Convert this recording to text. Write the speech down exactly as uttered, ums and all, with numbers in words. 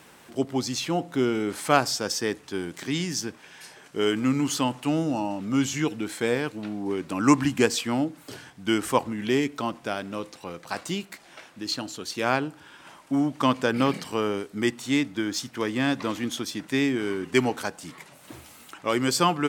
Proposition que face à cette crise, euh, nous nous sentons en mesure de faire ou euh, dans l'obligation de formuler quant à notre pratique des sciences sociales ou quant à notre métier de citoyen dans une société euh, démocratique. Alors, il me semble